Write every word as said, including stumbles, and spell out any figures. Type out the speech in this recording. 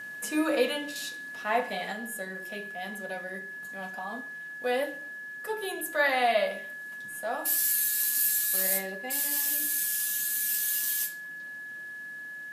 two eight inch pie pans, or cake pans, whatever you want to call them, with cooking spray. So, spray the pan.